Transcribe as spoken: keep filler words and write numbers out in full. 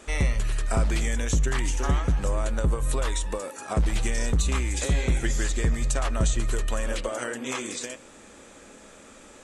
I be in the street, no I never flex, but I be getting cheese. Freak bitch gave me top, now she complain about her knees.